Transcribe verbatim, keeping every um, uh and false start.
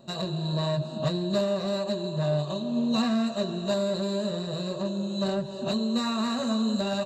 Allah, Allah, Allah, Allah, Allah, Allah, Allah, Allah.